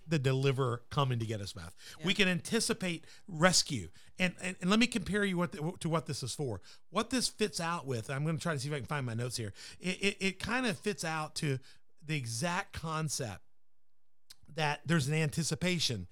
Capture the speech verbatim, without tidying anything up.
the deliverer coming to get us, Beth. Yeah. We can anticipate rescue. And, and and let me compare you what the, to what this is for. What this fits out with, I'm going to try to see if I can find my notes here. It, it, it kind of fits out to the exact concept that there's an anticipation